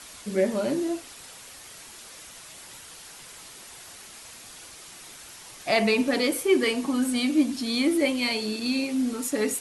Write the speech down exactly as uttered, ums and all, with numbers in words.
Uberlândia. É bem parecida, inclusive dizem aí no seu